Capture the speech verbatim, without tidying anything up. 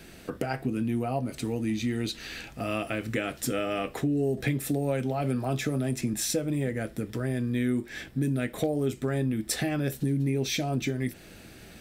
back with a new album after all these years. Uh, I've got uh, cool Pink Floyd live in Montreux nineteen seventy. I got the brand new Midnight Callers, brand new Tanith, new Neil Schon, Journey